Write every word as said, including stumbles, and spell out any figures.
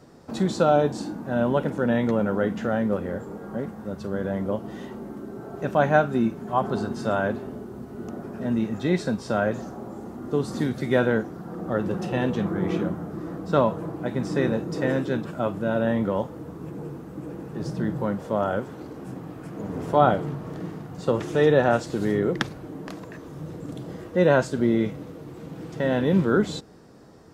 Two sides, and I'm looking for an angle in a right triangle here, right? That's a right angle. If I have the opposite side and the adjacent side, those two together are the tangent ratio. So I can say that tangent of that angle is three point five over five. So theta has to be, whoop, theta has to be tan inverse